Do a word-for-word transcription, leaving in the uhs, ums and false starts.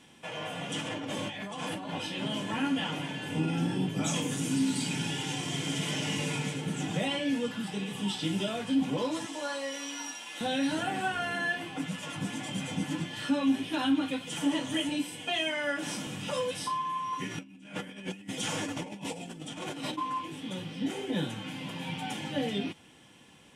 Hey, look who's gonna get some shin guards and rollerblades. Hi, hi, hi. Oh my god, I'm like a fat Britney Spears. Holy sh**. It's my jam. Hey.